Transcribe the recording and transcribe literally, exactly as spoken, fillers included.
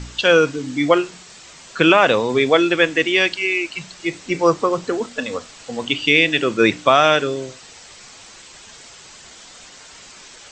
Pucha, igual, claro, igual dependería qué, qué, qué tipo de juegos te gustan igual. Como qué género, de disparo.